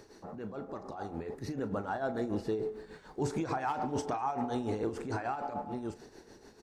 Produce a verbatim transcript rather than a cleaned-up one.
अपने बल पर कायम है, किसी ने बनाया नहीं उसे, उसकी हयात मुस्तआर नहीं है, उसकी हयात अपनी उस